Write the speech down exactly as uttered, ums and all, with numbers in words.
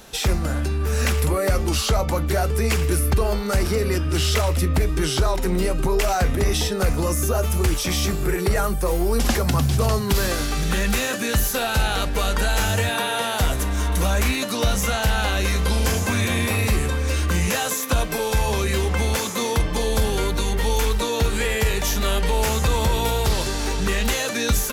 Твоя душа богата и бездонна, еле дышал, тебе бежал, ты мне была обещана. Глаза твои чище бриллианта, улыбка Мадонны. Мне небеса подарят твои глаза и губы, и я с тобою буду, буду, буду, вечно буду. Мне небеса